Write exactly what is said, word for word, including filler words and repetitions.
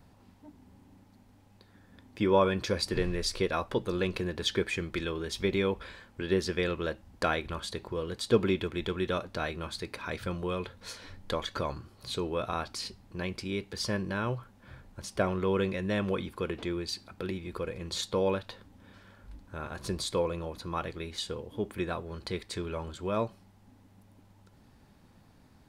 If you are interested in this kit, I'll put the link in the description below this video, but it is available at Diagnostic World. It's w w w dot diagnostic dash world dot com. So we're at ninety-eight percent now. That's downloading, and then what you've got to do is, I believe you've got to install it. Uh, it's installing automatically, so hopefully that won't take too long as well.